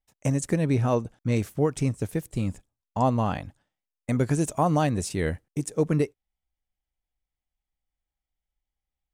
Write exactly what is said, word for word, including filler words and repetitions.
And it's going to be held May fourteenth to fifteenth online. And because it's online this year, it's open to